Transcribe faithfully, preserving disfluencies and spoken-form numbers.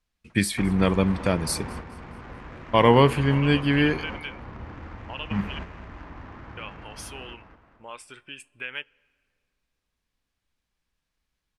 Pis filmlerden bir tanesi. Araba filmleri gibi. Filmlerinin araba film ya nasıl oğlum? Masterpiece demek